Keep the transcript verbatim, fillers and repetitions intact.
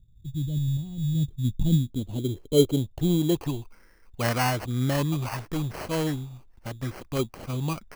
It is a man yet repented having spoken too little, whereas many have been sorry that they spoke so much.